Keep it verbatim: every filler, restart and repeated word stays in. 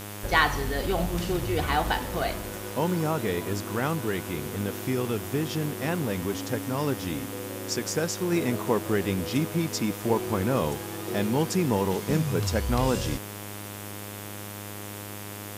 价值的用户数据还有反馈。Omiyage is groundbreaking in the field of vision and language technology, successfully incorporating G P T four point oh and multimodal input technology.